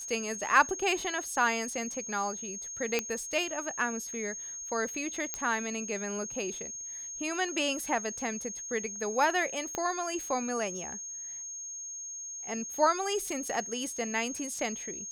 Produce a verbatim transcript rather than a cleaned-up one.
Forecasting is the application of science and technology to predict the state of the atmosphere for a future time in a given location. Human beings have attempted to predict the weather informally for millennia, and formally since at least the nineteenth century.